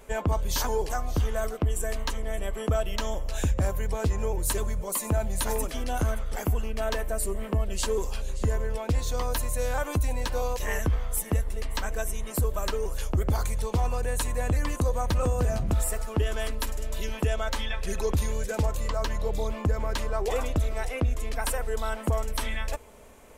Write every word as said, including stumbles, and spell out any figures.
and Papi show. Young killer representing and everybody know. Everybody know, say we bossing on his own. In a hand, rifle in a letter, so we run the show. Yeah, we run the show, see say everything is dope. Damn, see the clip, magazine is overload. We pack it overload and see the lyric overflow. Yeah, settle them and kill them a killer. We go kill them a killer, we go burn them a dealer. Anything or anything, cause every man born.